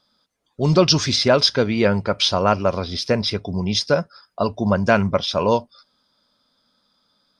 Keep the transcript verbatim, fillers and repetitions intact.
Un dels oficials que havia encapçalat la resistència comunista, el comandant Barceló.